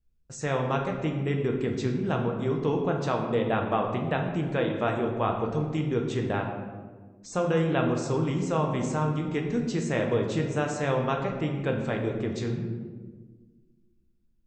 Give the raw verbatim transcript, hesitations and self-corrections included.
ét e o marketing nên được kiểm chứng là một yếu tố quan trọng để đảm bảo tính đáng tin cậy và hiệu quả của thông tin được truyền đạt. Sau đây là một số lý do vì sao những kiến thức chia sẻ bởi chuyên gia ét e o marketing cần phải được kiểm chứng.